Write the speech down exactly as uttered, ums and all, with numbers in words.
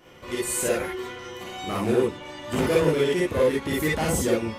Itzer, namun juga memiliki produktivitas yang